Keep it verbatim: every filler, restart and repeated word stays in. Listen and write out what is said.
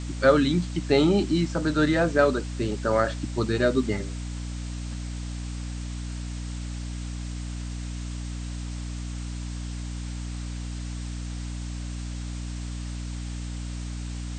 é o Link que tem e sabedoria é a Zelda que tem. Então acho que poder é a do Ganon.